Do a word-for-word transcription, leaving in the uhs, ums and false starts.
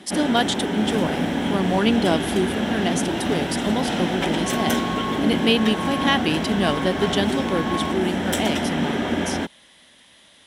Still much to enjoy, for a mourning dove flew from her nest of twigs almost over Billy's head, and it made me quite happy to know that the gentle bird was brooding her eggs in my woods.